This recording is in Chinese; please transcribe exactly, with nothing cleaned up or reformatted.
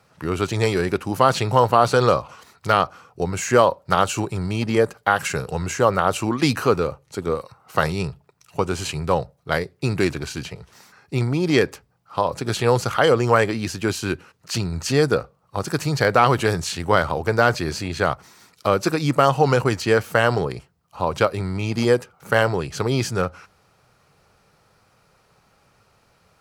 比如说今天有一个突发情况发生了，那我们需要拿出 immediate action， 我们需要拿出立刻的这个反应或者是行动来应对这个事情。immediate 好，这个形容词还有另外一个意思，就是紧接的。好，这个听起来大家会觉得很奇怪，好，我跟大家解释一下。呃，这个一般后面会接 family， 好，叫 immediate family， 什么意思呢？